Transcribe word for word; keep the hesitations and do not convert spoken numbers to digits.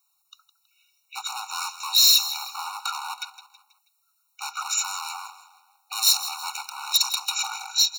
identifiers.